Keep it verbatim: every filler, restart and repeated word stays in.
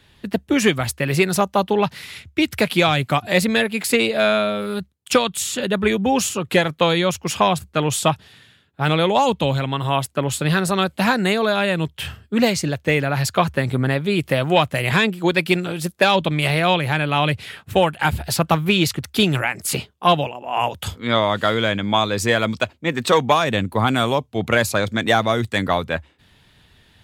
sitten pysyvästi. Eli siinä saattaa tulla pitkäkin aika. Esimerkiksi äh, George W. Bush kertoi joskus haastattelussa, hän oli ollut auto-ohjelman haastattelussa, niin hän sanoi, että hän ei ole ajanut yleisillä teillä lähes kaksikymmentäviisi vuoteen. Ja hänkin kuitenkin sitten automiehiä oli. Hänellä oli Ford F sata viisikymmentä King Ranch, avolava-auto. Joo, aika yleinen malli siellä. Mutta mieti Joe Biden, kun hänellä loppuu pressa, jos me jää vain yhteen kauteen.